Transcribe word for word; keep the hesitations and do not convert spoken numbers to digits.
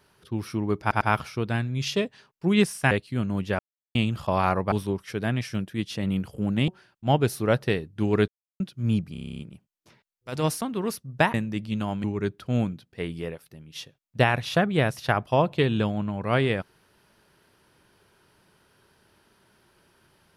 تور شروع به پخش شدن میشه روی سرکی و نوجوانی این خواهر و بزرگ شدنشون توی چنین خونه ما به صورت دور تند میبینیم و داستان درست بعد زندگی نامه دور تند پی گرفته میشه. در شبی از شبها که لئونورای